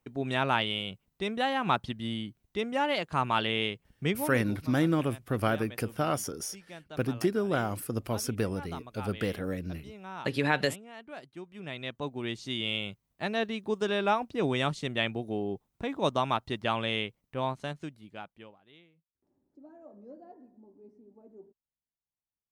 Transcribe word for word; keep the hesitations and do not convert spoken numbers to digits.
Friend may not have provided catharsis, but it did allow for the possibility of a better ending. Like you have this.